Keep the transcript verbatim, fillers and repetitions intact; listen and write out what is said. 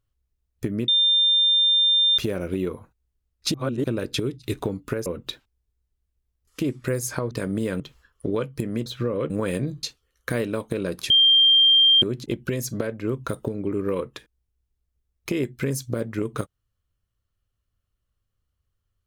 pi mita pyeraryo ci oli ka lacuc i compress road ki press house tamiang wot pi mit road ngwen ka iloke lacuc i Prince Badru Kakungulu road ki Prince Badru